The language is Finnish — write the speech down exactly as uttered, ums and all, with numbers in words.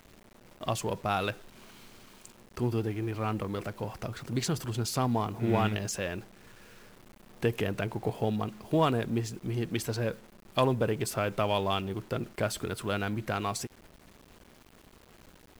asua päälle. Tuntuu jotenkin niin randomilta kohtaukselta. Miksi ne olisi tullut sinne samaan mm. huoneeseen tekemään tämän koko homman? Huone, mistä se alun perinkin sai tavallaan niin tämän käskyn, että sulla ei enää mitään asiaa.